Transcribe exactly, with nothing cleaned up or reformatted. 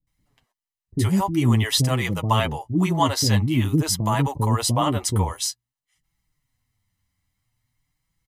To help you in your study of the Bible, we want to send you this Bible correspondence course.